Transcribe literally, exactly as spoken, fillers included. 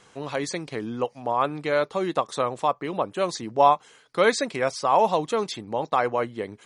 喺星期六晚嘅推特上發表文章時話，佢喺星期日稍後將前往大衛營